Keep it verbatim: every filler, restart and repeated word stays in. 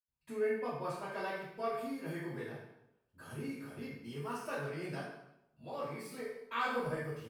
टुरेन्टमा बस्नका लागि पर्खिरहेको बेला घरिघरि बेवास्ता गरिँदा म रिसले आगो भएको थिएँ।